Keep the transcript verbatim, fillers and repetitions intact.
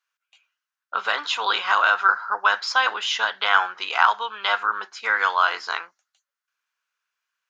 Eventually, however, her website was shut down, the album never materializing.